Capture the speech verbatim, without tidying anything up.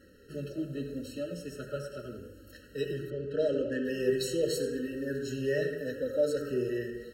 contrôle des consciences et ça passe par lui. E il controllo delle risorse e delle energie è qualcosa che